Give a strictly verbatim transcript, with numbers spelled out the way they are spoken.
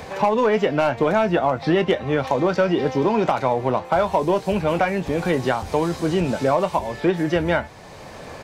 操作也简单，左下角直接点去，好多小姐姐主动就打招呼了，还有好多同城单身群可以加，都是附近的，聊得好，随时见面。